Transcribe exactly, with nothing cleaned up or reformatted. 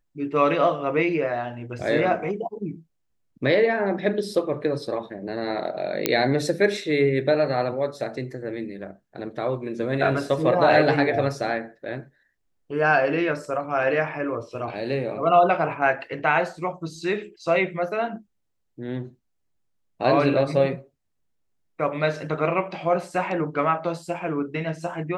بطريقه غبيه يعني، بس هي ايوه. بعيده قوي. ما هي يعني انا بحب السفر كده الصراحه، يعني انا يعني ما سافرش بلد على بعد ساعتين تلاته مني، لا انا متعود من زمان لا يعني بس هي السفر ده اقل حاجه خمس عائليه، ساعات فاهم. هي عائليه الصراحه، عائليه حلوه الصراحه. طب عائليه. انا اقول لك على حاجه، انت عايز تروح في الصيف صيف مثلا؟ امم. هنزل اقول اه لك، صيف. طب مثلا انت جربت حوار الساحل والجماعه بتوع الساحل والدنيا الساحل